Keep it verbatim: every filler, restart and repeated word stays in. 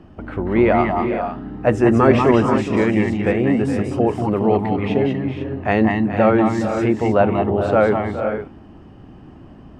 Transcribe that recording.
a career. As emotional as this journey has been, the support from the Royal Commission and those people that have also